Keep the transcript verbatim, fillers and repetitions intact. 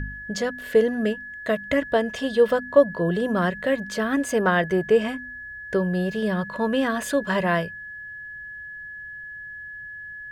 जब फिल्म में कट्टरपंथी युवक को गोली मारकर जान से मार देते हैं तो मेरी आँखों में आँसू भर आए।